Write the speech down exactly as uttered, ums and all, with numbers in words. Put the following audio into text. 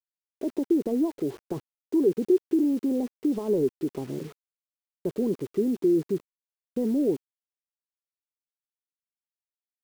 että siitä jokusta tulisi Pikkiriikille kiva leikkikaveri. Ja kun se syntyisi, se muut